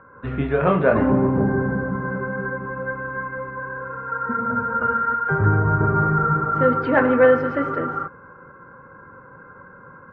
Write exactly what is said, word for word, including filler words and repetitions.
Difícil không jadi? So, do you have any brothers or sisters?